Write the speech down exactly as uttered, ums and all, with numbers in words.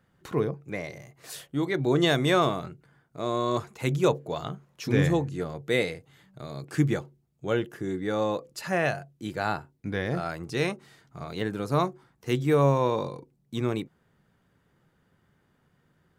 프로요? 네. 요게 뭐냐면 어, 대기업과 중소기업의 네. 어, 급여, 월 급여 차이가 네. 아, 이제 어, 예를 들어서 대기업 인원이